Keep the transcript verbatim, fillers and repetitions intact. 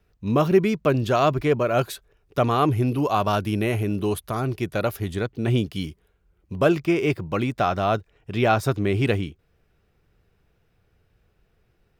مغربی پنجاب کے برعکس، تمام ہندو آبادی نے ہندوستان کی طرف ہجرت نہیں کی بلکہ ایک بڑی تعداد ریاست میں ہی رہی۔